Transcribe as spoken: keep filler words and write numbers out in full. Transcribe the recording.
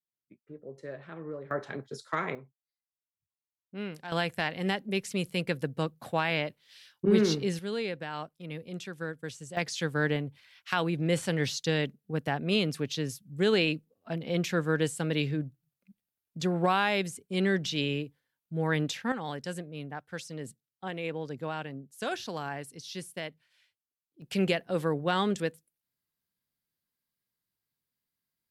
people to have a really hard time just crying. Mm, I like that. And that makes me think of the book Quiet, which mm. is really about, you know, introvert versus extrovert and how we've misunderstood what that means, which is really an introvert is somebody who derives energy more internal. It doesn't mean that person is unable to go out and socialize. It's just that you can get overwhelmed with